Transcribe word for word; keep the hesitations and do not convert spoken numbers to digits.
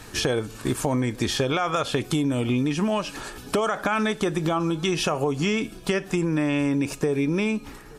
Ξέρετε, η φωνή της Ελλάδας, εκεί είναι ο ελληνισμός. Τώρα κάνε και την κανονική εισαγωγή και την ε, νυχτερινή